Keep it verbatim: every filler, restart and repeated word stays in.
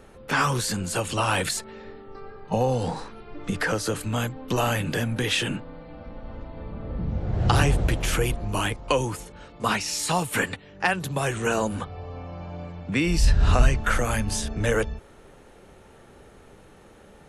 Thousands of lives, all because of my blind ambition. I've betrayed my oath, my sovereign, and my realm. These high crimes merit